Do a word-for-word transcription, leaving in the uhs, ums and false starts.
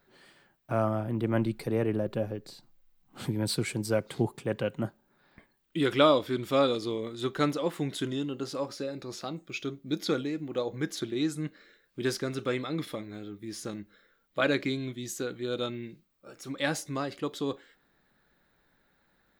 äh, indem man die Karriereleiter halt, wie man so schön sagt, hochklettert, ne? Ja klar, auf jeden Fall. Also so kann es auch funktionieren und das ist auch sehr interessant, bestimmt mitzuerleben oder auch mitzulesen, wie das Ganze bei ihm angefangen hat und wie es dann weiterging, wie es wie er dann zum ersten Mal, ich glaube so